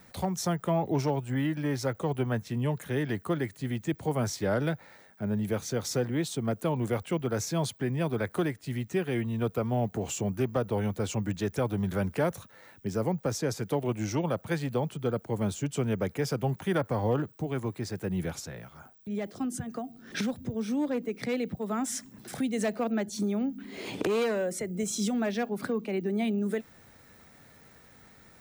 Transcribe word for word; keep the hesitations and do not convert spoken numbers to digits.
trente-cinq ans aujourd'hui, les accords de Matignon créaient les collectivités provinciales. Un anniversaire salué ce matin en ouverture de la séance plénière de la collectivité, réunie notamment pour son débat d'orientation budgétaire deux mille vingt-quatre. Mais avant de passer à cet ordre du jour, la présidente de la province sud, Sonia Backès, a donc pris la parole pour évoquer cet anniversaire. Il y a trente-cinq ans, jour pour jour, étaient créées les provinces, fruit des accords de Matignon. Et euh, cette décision majeure offrait aux Calédoniens une nouvelle